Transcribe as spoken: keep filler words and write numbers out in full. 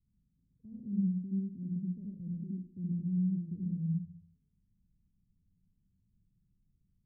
What industries were listed as goods in our recruitment?